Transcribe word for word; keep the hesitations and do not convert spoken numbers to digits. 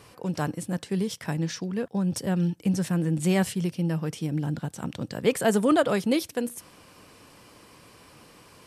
Und dann ist natürlich keine Schule. Und ähm, insofern sind sehr viele Kinder heute hier im Landratsamt unterwegs. Also wundert euch nicht, wenn es